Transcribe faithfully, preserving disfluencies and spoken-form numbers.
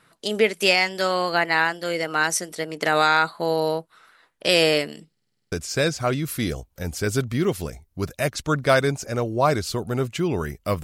invirtiendo, ganando y demás entre mi trabajo. Eh, That says how you feel and says it beautifully with expert guidance and a wide assortment of jewelry of